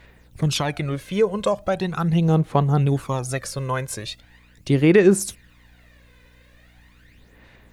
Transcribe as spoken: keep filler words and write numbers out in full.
von Schalke null vier und auch bei den Anhängern von Hannover sechsundneunzig. Die Rede ist